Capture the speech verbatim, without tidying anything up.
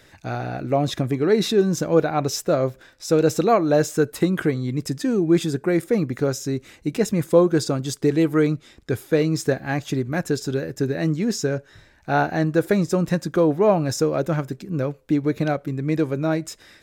uh, launch configurations and all that other stuff. So there's a lot less uh, tinkering you need to do, which is a great thing because it, it gets me focused on just delivering the things that actually matters to the to the end user. Uh, and the things don't tend to go wrong, and so I don't have to, you know, be waking up in the middle of the night